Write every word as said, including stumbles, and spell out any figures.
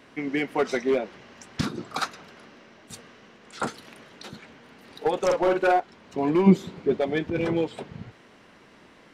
bien fuerte aquí adentro. Otra puerta con luz que también tenemos